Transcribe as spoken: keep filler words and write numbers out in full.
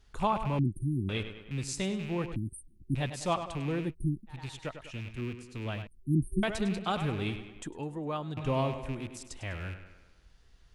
Caught momentarily in the same vortex, he had sought to lure the cat to destruction through its delight, and threatened utterly to overwhelm the dog through its terror.